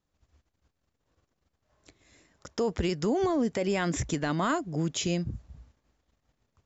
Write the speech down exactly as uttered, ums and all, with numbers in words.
кто придумал итальянский дома gucci